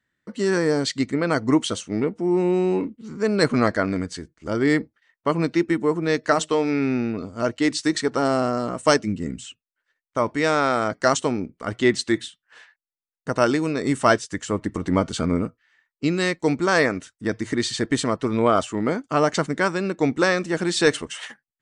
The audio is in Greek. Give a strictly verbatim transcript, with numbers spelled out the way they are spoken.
κάποια συγκεκριμένα groups, ας πούμε, που δεν έχουν να κάνουν με cheat. Δηλαδή υπάρχουν τύποι που έχουν custom arcade sticks για τα fighting games, τα οποία custom arcade sticks καταλήγουν, ή fight sticks, ό,τι προτιμάτε σαν όρο, είναι compliant για τη χρήση σε επίσημα τουρνουά, ας πούμε, αλλά ξαφνικά δεν είναι compliant για χρήση σε Xbox.